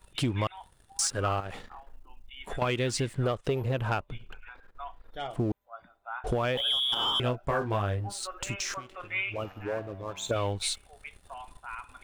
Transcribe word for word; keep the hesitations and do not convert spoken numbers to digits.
You might, said I, quite as if nothing had happened. For quiet up our minds to treat him like one of ourselves.